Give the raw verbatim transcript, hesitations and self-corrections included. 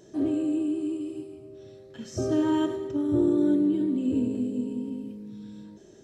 I sat upon your knee.